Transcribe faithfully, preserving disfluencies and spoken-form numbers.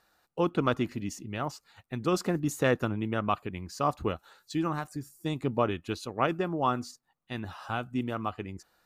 automatic release emails, and those can be set on an email marketing software. So you don't have to think about it. Just write them once and have the email marketing